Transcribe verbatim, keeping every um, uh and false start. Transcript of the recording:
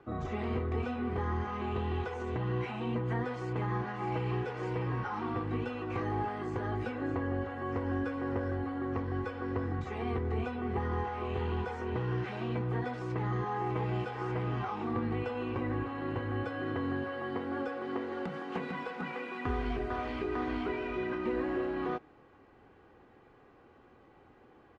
Dripping lights paint the skies, all because of you. Dripping lights paint the skies, only you.